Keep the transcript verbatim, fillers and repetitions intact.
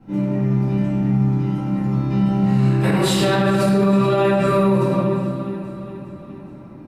And shadows go like gold.